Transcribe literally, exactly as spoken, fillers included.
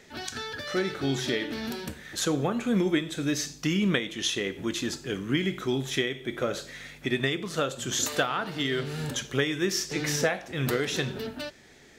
Pretty cool shape. So once we move into this D major shape, which is a really cool shape because it enables us to start here to play this exact inversion